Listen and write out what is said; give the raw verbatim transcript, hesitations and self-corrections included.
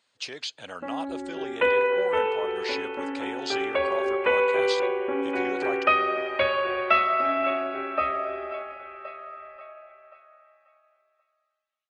Chicks and are not affiliated or in partnership with K L Z or Crawford Broadcasting. If you would like to...